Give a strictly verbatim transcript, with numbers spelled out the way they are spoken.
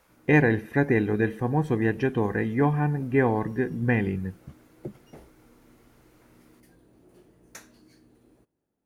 Era il fratello del famoso viaggiatore Johann Georg Gmelin.